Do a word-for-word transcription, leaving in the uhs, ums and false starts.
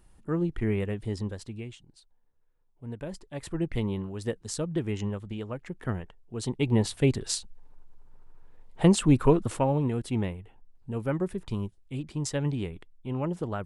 early period of his investigations, when the best expert opinion was that the subdivision of the electric current was an ignis fatuus. Hence we quote the following notes he made, November fifteenth, eighteen seventy-eight, in one of the lab